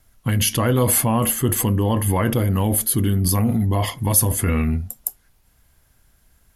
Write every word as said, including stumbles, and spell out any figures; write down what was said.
Ein steiler Pfad führt von dort weiter hinauf zu den Sankenbach-Wasserfällen.